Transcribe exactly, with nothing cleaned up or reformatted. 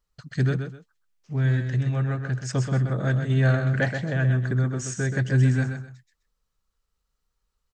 وكده. وتاني مرة كانت سفر بقى اللي هي رحلة يعني وكده، بس كانت لذيذة.